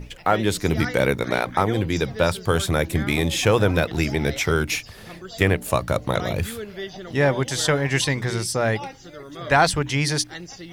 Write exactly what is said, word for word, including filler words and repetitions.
I'm just going to be better than that. I'm going to be the best person I can be and show them that leaving the church didn't fuck up my life. Yeah, which is so interesting because it's like, that's what Jesus